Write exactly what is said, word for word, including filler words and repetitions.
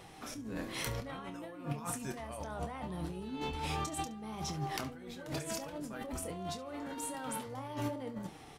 Now I know you can see past all that, Naveen. Just imagine, I'm pretty sure folks enjoying themselves, laughing and